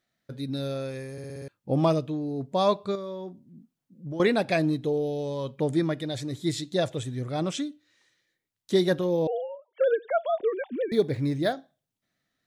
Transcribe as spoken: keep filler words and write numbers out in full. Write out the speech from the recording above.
την ε, ομάδα του ΠΑΟΚ ε, μπορεί να κάνει το, το βήμα και να συνεχίσει και αυτό στη διοργάνωση. Και για το δύο παιχνίδια